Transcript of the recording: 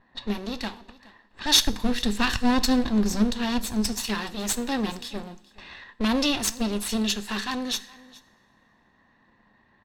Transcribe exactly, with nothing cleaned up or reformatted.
Mendita, frisch geprüfte Fachwirtin im Gesundheits- und Sozialwesen bei MenQ. Mandy ist medizinische Fachangestellte